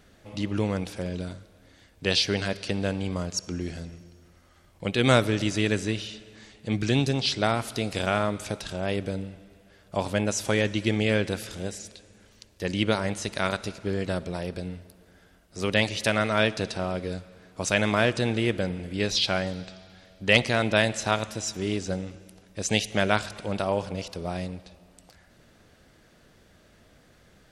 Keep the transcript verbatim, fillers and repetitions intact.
die Blumenfelder, der Schönheit Kinder niemals blühen. Und immer will die Seele sich im blinden Schlaf den Gram vertreiben, auch wenn das Feuer die Gemälde frisst, der Liebe einzigartig Bilder bleiben. So denk ich dann an alte Tage, aus einem alten Leben, wie es scheint, denke an dein zartes Wesen, es nicht mehr lacht und auch nicht weint.